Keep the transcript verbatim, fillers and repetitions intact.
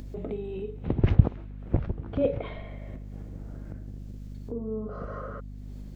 இப்படி ஓகே